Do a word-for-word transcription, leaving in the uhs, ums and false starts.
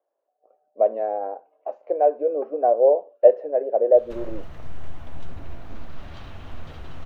Baina azken aldion urrunago heltzen ari garela dirudi.